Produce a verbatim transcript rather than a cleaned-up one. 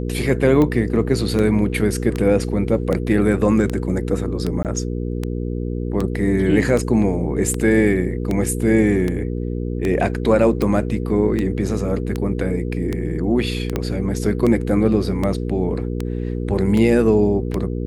Fíjate, algo que creo que sucede mucho es que te das cuenta a partir de dónde te conectas a los demás, porque Sí, dejas como este, como este eh, actuar automático y empiezas a darte cuenta de que, uy, o sea, me estoy conectando a los demás por, por miedo, por